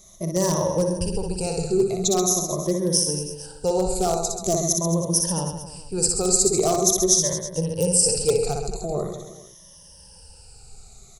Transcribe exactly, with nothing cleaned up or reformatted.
And now, when the people began to hoot and jostle more vigorously, Lolo felt that his moment was come. He was close to the eldest prisoner. In an instant he had cut the cord.